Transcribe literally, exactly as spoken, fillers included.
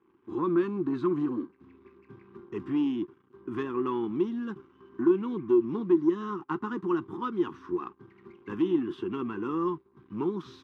romaine des environs. Et puis, vers l'an mille, le nom de Montbéliard apparaît pour la première fois. La ville se nomme alors Mons